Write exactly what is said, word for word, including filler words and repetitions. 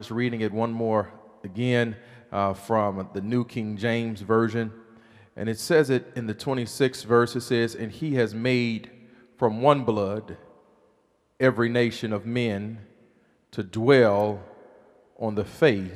Just reading it one more again uh, from the New King James Version. And it says it in the twenty-sixth verse. It says, "And he has made from one blood every nation of men to dwell on the face